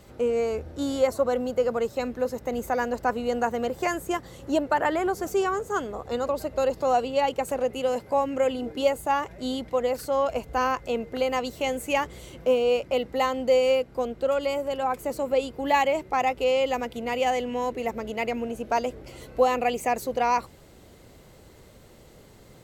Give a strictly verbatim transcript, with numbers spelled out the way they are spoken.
Eh, y eso permite que, por ejemplo, se estén instalando estas viviendas de emergencia y en paralelo se sigue avanzando. En otros sectores todavía hay que hacer retiro de escombro, limpieza y por eso está en plena vigencia eh, el plan de controles de los accesos vehiculares para que la maquinaria del M O P y las maquinarias municipales puedan realizar su trabajo.